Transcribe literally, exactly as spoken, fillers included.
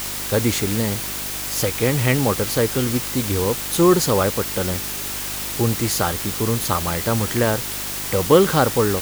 म्हाका दिशिल्लें second hand motorcycle विकती घेवप चड सवाय पडटलें, पूण ती सारकी करून सांबाळटा म्हटल्यार डबल खार पडलो.